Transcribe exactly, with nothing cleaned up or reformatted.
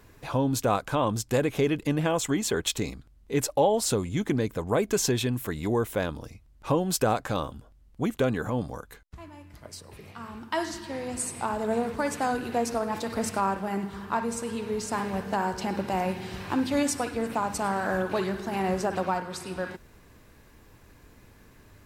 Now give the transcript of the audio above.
Homes dot com's dedicated in-house research team. It's all so you can make the right decision for your family. Homes dot com. We've done your homework. Hi, Mike. Hi, Sophie. Um, I was just curious. Uh, there were the reports about you guys going after Chris Godwin. Obviously, he re-signed with uh, Tampa Bay. I'm curious what your thoughts are or what your plan is at the wide receiver.